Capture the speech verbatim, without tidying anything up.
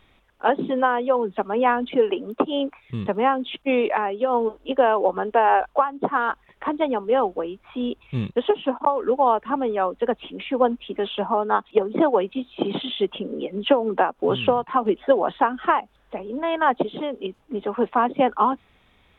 而是呢用怎么样去聆听，嗯、怎么样去呃用一个我们的观察，看见有没有危机。嗯，有些时候如果他们有这个情绪问题的时候呢，有一些危机其实是挺严重的，比如说他会自我伤害。在一类呢，其实你你就会发现哦，